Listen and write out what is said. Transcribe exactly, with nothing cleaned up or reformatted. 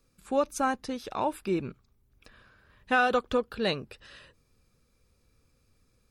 vorzeitig aufgeben. Herr Doktor Klenk,